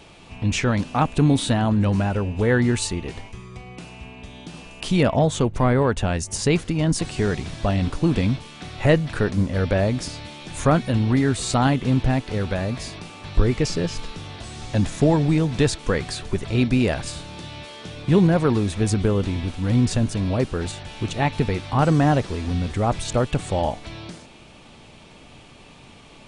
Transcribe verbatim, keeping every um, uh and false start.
ensuring optimal sound no matter where you're seated. Kia also prioritized safety and security by including head curtain airbags, front and rear side impact airbags, brake assist, and four-wheel disc brakes with A B S. You'll never lose visibility with rain-sensing wipers, which activate automatically when the drops start to fall.